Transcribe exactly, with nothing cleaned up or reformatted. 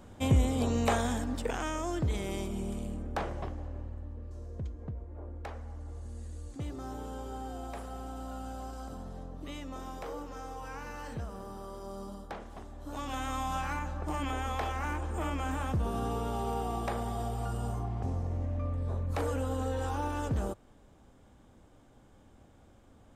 I'm drowning. Me more, me more, oh my wallow, oh my, oh my, oh my boy. Good old Lord.